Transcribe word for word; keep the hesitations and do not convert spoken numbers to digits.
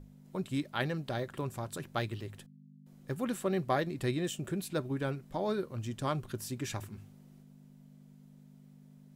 und je einem Diaclone-Fahrzeug beigelegt. Er wurde von den beiden italienischen Künstlerbrüdern Paul und Giton Brizzi geschaffen.